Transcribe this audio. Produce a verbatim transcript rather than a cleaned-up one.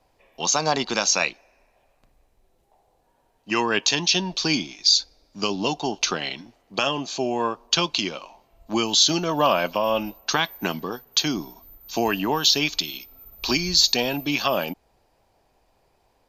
お下がりください。Your attention, please. The local train bound for Tokyo will soon arrive on track number two. For your safety, please stand behind.